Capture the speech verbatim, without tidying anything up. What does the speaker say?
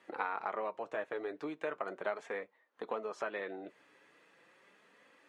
a arroba posta F M en Twitter para enterarse de cuándo salen